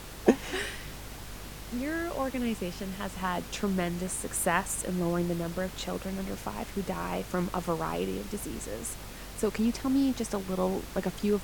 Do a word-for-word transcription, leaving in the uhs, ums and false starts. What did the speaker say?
Your organization has had tremendous success in lowering the number of children under five who die from a variety of diseases. So can you tell me just a little, like a few of